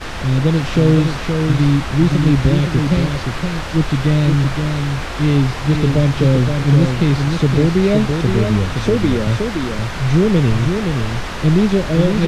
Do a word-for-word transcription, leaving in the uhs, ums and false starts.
And then it shows the recently blasted tanks, which again is just a bunch of, in this case, Suburbia, Serbia, Serbia, Germany, and these are all